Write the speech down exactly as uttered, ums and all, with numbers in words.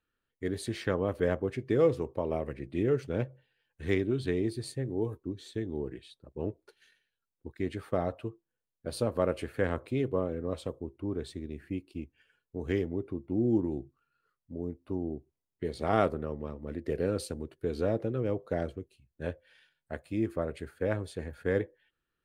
Ele se chama Verbo de Deus, ou Palavra de Deus, né? Rei dos reis e Senhor dos senhores, tá bom? Porque, de fato, essa vara de ferro aqui, embora em nossa cultura signifique um rei muito duro, muito pesado, né? uma, uma liderança muito pesada, não é o caso aqui, né? Aqui, vara de ferro se refere